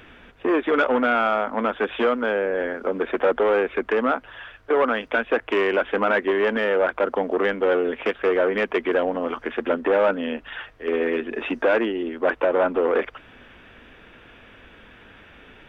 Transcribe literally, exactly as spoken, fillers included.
Sí, sí, una, una, una sesión eh, donde se trató de ese tema, pero bueno, instancias que la semana que viene va a estar concurriendo el jefe de gabinete, que era uno de los que se planteaban eh, eh, citar, y va a estar dando